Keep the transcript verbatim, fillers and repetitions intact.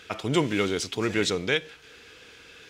돈 좀 빌려줘 해서 돈을 빌려줬는데